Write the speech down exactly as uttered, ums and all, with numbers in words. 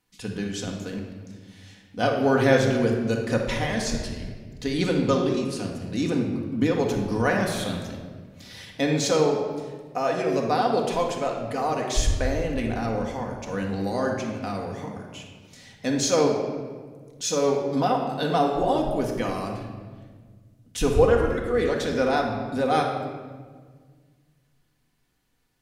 to do something. That word has to do with the capacity to even believe something, to even be able to grasp something. And so, uh, you know, the Bible talks about God expanding our hearts or enlarging our hearts. And so, so my, in my walk with God, to whatever degree, like I said, that I, that I